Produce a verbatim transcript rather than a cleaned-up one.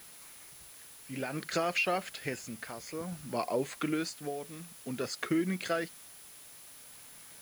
Die Landgrafschaft Hessen-Kassel war aufgelöst worden und das Königreich